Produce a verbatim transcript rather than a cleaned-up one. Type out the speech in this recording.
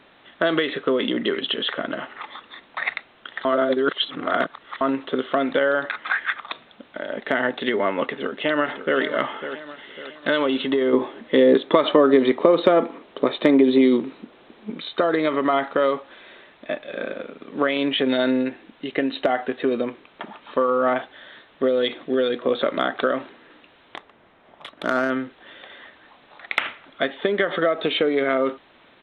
And basically what you would do is just kind of uh, on to the front there. Uh, kind of hard to do while I'm looking through a camera. There we go. And then what you can do is plus four gives you close-up, plus ten gives you starting of a macro uh, range, and then you can stack the two of them for uh, really, really close-up macro. Um, I think I forgot to show you how